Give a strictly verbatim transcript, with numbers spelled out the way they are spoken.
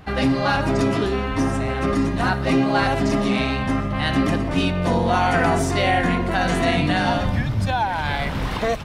Nothing left to lose and nothing left to gain, and the people are all staring cause they know